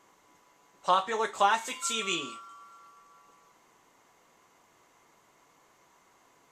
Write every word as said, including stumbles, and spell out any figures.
Popular classic T V.